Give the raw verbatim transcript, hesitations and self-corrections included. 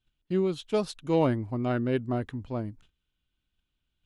He was just going when I made my complaint.